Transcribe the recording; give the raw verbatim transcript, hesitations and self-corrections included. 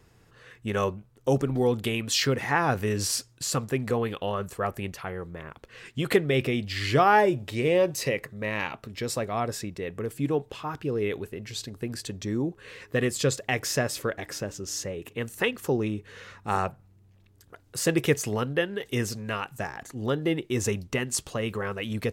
you know, open world games should have is something going on throughout the entire map. You can make a gigantic map just like Odyssey did, but if you don't populate it with interesting things to do, then it's just excess for excess's sake. And thankfully, uh, Syndicate's London is not that. London is a dense playground that you get